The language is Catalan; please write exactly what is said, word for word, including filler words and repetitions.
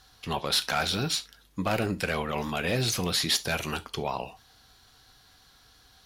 Les noves cases varen treure el marès de la cisterna actual.